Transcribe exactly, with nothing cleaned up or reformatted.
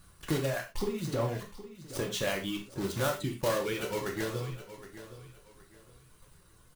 For that, please don't, said Shaggy, who was not too far away to overhear them.